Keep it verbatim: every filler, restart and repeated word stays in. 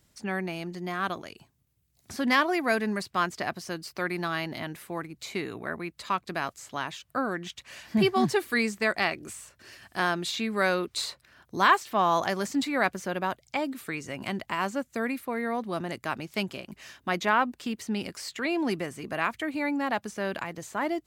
listener named Natalie. So Natalie wrote in response to episodes thirty-nine and forty-two, where we talked about slash urged people to freeze their eggs. Um, she wrote, last fall, I listened to your episode about egg freezing, and as a thirty-four-year-old woman, it got me thinking. My job keeps me extremely busy, but after hearing that episode, I decided